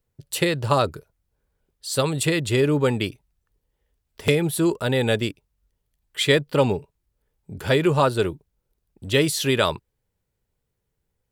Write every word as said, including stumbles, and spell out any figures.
చ్ఛేదాగ్, సమఝే ఝేరుబండి, Thames అనే నది, క్షేత్రము, గైరుహాజరు, జై శ్రీరామ్.